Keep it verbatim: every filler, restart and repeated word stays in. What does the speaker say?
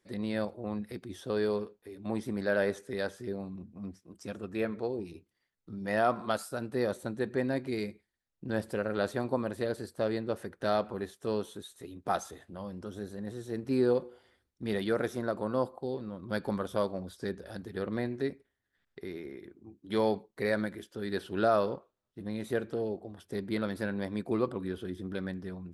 tenido un episodio eh, muy similar a este hace un, un cierto tiempo y me da bastante, bastante pena que nuestra relación comercial se está viendo afectada por estos este, impases, ¿no? Entonces, en ese sentido, mire, yo recién la conozco, no, no he conversado con usted anteriormente. eh, yo créame que estoy de su lado. Si bien es cierto, como usted bien lo menciona, no es mi culpa porque yo soy simplemente un